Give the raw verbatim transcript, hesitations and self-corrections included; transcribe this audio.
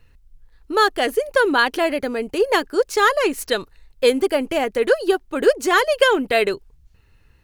మా కజిన్తో మాట్లాడటమంటే నాకు చాలా ఇష్టం, ఎందుకంటే అతడు ఎప్పుడూ జాలీగా ఉంటాడు.